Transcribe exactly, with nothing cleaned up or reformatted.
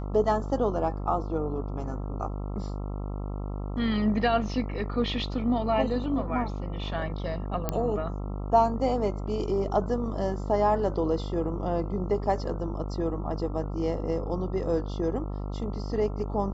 bedensel olarak az yorulurdum en azından. Hmm, birazcık koşuşturma olayları mı var Koşuşturma. senin şu anki Evet, alanında? ben de evet bir e, adım e, sayarla dolaşıyorum. E, günde kaç adım atıyorum acaba diye e, onu bir ölçüyorum. Çünkü sürekli kontrol